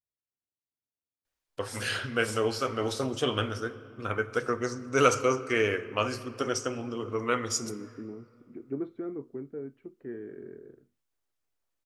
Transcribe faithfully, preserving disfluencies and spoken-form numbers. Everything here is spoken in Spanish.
Pues, Me, me gusta, me gustan mucho los memes, ¿eh? La neta, creo que es de las cosas que más disfruto en este mundo, los memes. Buenísimos. Yo, yo me estoy dando cuenta, de hecho, que